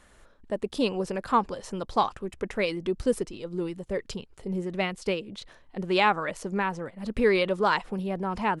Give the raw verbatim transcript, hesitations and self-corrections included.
that the king was an accomplice in the plot which betrayed the duplicity of Louis the Thirteenth in his advanced age, and the avarice of Mazarin at a period of life when he had not had